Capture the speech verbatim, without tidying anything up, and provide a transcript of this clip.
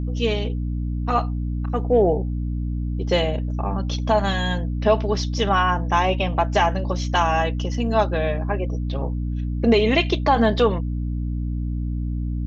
거기에 하, 하고 이제 어, 기타는 배워보고 싶지만 나에겐 맞지 않은 것이다 이렇게 생각을 하게 됐죠. 근데 일렉 기타는 좀